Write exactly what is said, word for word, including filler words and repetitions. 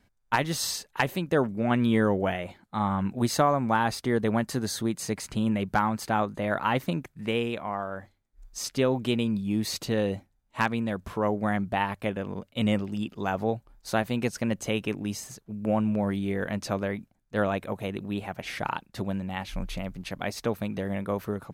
I just I think they're one year away. Um, we saw them last year. They went to the Sweet sixteen. They bounced out there. I think they are still getting used to having their program back at a, an elite level. So I think it's going to take at least one more year until they're they're like, okay, we have a shot to win the national championship. I still think they're going to go for a